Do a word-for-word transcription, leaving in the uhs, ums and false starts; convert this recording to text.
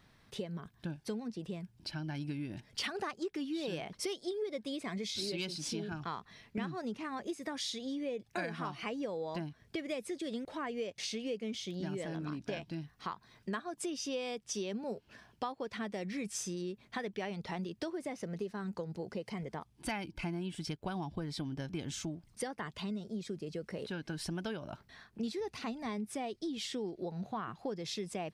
天嘛，对，总共几天？长达一个月，长达一个月耶！所以音乐的第一场是十月十七号啊，然后你看哦，一直到十一月二号还有哦，对，对不对？这就已经跨越十月跟十一月了嘛，对对。好，然后这些节目，包括它的日期、它的表演团体，都会在什么地方公布？可以看得到，在台南艺术节官网或者是我们的脸书，只要打台南艺术节就可以，就都什么都有了。你觉得台南在艺术文化或者是在